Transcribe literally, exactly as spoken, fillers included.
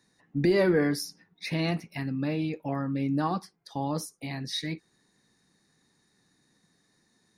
Bearers chant and may or may not toss and shake.